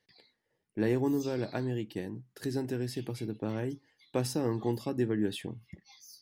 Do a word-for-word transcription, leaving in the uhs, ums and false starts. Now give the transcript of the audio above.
L'Aéronavale américaine, très intéressée par cet appareil, passa un contrat d'évaluation.